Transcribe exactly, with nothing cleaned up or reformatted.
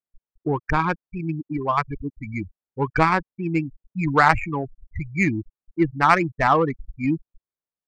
or God seeming illogical to you, or God seeming irrational to you, is not a valid excuse